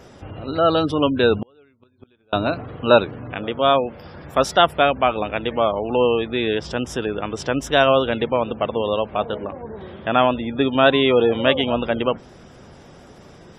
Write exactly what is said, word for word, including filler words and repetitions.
நல்லா இல்லைன்னு சொல்ல முடியாது. போதை ஒழிப்பு பற்றி சொல்லியிருக்காங்க, நல்லா இருக்கு. கண்டிப்பாக ஃபர்ஸ்ட் ஹாஃப்காக பார்க்கலாம். கண்டிப்பாக அவ்வளோ இது ஸ்டன்ஸ் இருக்குது. அந்த ஸ்டன்ஸுக்காகவாது கண்டிப்பாக வந்து படத்தை ஒரு தடவை பார்த்துக்கலாம். ஏன்னா வந்து இது மாதிரி ஒரு மேக்கிங் வந்து கண்டிப்பாக